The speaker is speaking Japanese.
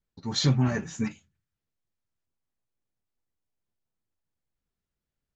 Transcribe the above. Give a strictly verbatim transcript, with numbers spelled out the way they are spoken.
どうしようもないですね。